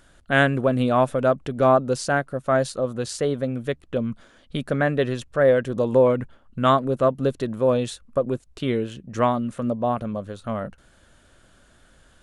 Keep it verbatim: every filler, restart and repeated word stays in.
And when he offered up to God the sacrifice of the saving victim, he commended his prayer to the Lord, not with uplifted voice, but with tears drawn from the bottom of his heart.